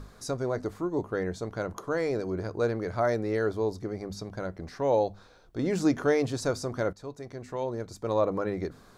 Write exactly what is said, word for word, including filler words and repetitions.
something like the frugal crane or some kind of crane that would let him get high in the air as well as giving him some kind of control. But usually cranes just have some kind of tilting control, and you have to spend a lot of money to get